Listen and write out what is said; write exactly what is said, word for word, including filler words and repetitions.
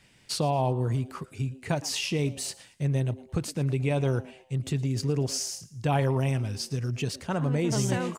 saw where he he cuts shapes and then puts them together into these little dioramas that are just kind of amazing. So